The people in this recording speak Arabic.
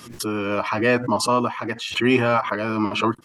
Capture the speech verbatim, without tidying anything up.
حاجات مصالح، حاجات تشتريها، حاجات مشاوير